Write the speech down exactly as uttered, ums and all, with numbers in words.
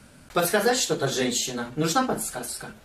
Подсказать что-то, женщина? Нужна подсказка?